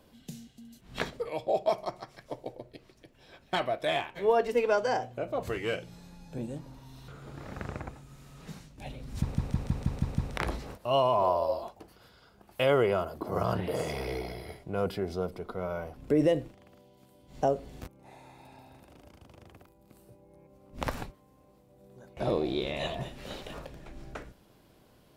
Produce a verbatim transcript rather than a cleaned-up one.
How about that? What'd you think about that? That felt pretty good. Pretty good. Ready? Oh, Ariana Grande. No tears left to cry. Breathe in. Out. Oh, yeah.